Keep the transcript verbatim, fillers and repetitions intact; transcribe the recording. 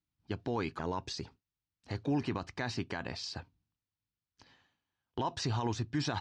ja poikalapsi. He kulkivat käsi kädessä. Lapsi halusi pysähtyä